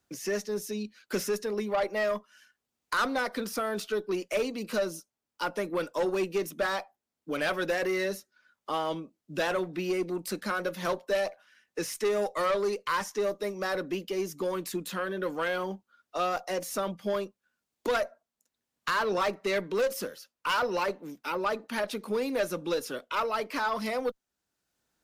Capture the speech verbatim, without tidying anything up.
consistency consistently right now. I'm not concerned strictly, A, because I think when Oweh gets back, whenever that is, um, that'll be able to kind of help that. It's still early. I still think Madubuike is going to turn it around uh, at some point, but I like their blitzers. I like I like Patrick Queen as a blitzer. I like Kyle Hamilton